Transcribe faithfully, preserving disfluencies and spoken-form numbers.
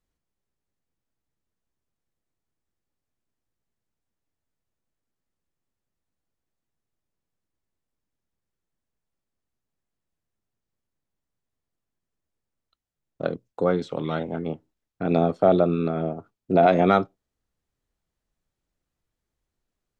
طيب كويس والله يعني. انا فعلا آه، لا يعني أنا